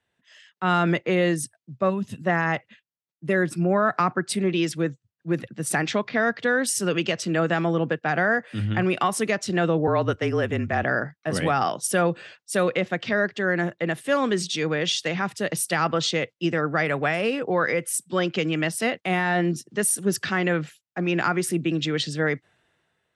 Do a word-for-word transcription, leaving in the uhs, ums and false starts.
um, is both that there's more opportunities with with the central characters so that we get to know them a little bit better. Mm-hmm. And we also get to know the world that they live in better as right. well. So, so if a character in a, in a film is Jewish, they have to establish it either right away or it's blink and you miss it. And this was kind of, I mean, obviously being Jewish is very